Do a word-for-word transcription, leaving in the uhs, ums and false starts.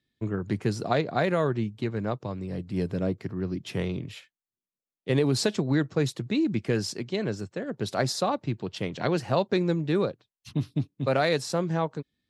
because I, I'd already given up on the idea that I could really change. And it was such a weird place to be because, again, as a therapist, I saw people change. I was helping them do it. But I had somehow